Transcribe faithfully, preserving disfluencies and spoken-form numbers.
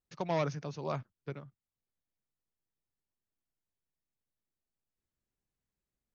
Ficou uma hora sem estar o celular, entendeu?